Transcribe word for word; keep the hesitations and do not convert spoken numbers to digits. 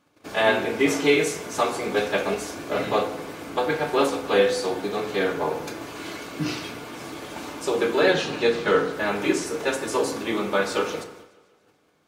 And in this case, something bad happens, uh, but, but we have lots of players, so we don't care about it. So the player should get hurt, and this test is also driven by search instructions.